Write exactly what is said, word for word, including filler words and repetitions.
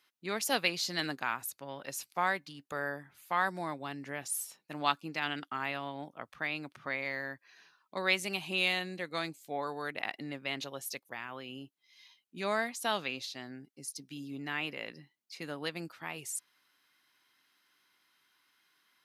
Your salvation in the gospel is far deeper, far more wondrous than walking down an aisle or praying a prayer or raising a hand or going forward at an evangelistic rally. Your salvation is to be united to the living Christ.